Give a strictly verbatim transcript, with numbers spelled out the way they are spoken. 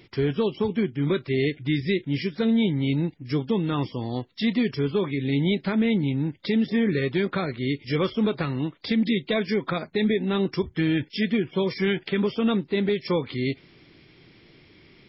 合作速度对不的，第四二十三年人主动南上，基对合作的零年他们人天水来段卡的就把什么等，天地加住卡等别南出的，基对所需全部所能等别出去。